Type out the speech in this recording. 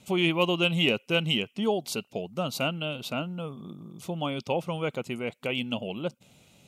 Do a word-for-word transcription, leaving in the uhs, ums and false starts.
får ju, vadå den heter? Den heter ju Oddset-podden. Sen, sen får man ju ta från vecka till vecka innehållet.